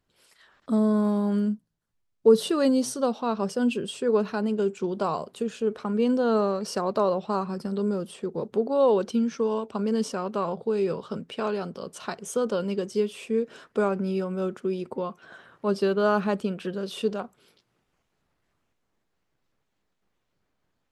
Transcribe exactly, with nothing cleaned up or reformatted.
嗯，我去威尼斯的话，好像只去过它那个主岛，就是旁边的小岛的话，好像都没有去过。不过我听说旁边的小岛会有很漂亮的彩色的那个街区，不知道你有没有注意过？我觉得还挺值得去的。